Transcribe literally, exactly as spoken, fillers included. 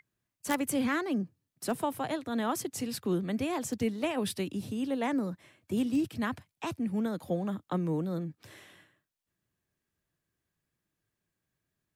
Tager vi til Herning, så får forældrene også et tilskud, men det er altså det laveste i hele landet. Det er lige knap atten hundrede kroner om måneden.